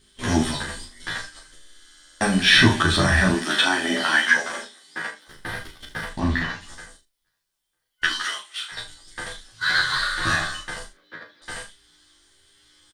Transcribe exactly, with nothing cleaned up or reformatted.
over, and shook as I held the tiny eye drop. One drop, two drops. There.